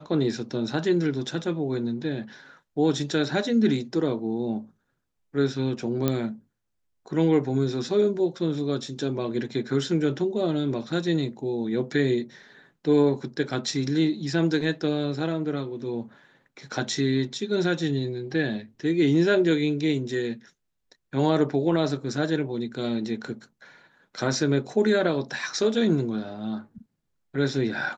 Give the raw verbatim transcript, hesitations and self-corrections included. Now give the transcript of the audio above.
사건이 있었던 사진들도 찾아보고 했는데, 어, 진짜 사진들이 있더라고. 그래서 정말 그런 걸 보면서 서윤복 선수가 진짜 막 이렇게 결승전 통과하는 막 사진이 있고, 옆에 또 그때 같이 일, 이, 이, 삼 등 했던 사람들하고도 이렇게 같이 찍은 사진이 있는데 되게 인상적인 게 이제 영화를 보고 나서 그 사진을 보니까 이제 그 가슴에 코리아라고 딱 써져 있는 거야. 그래서 야,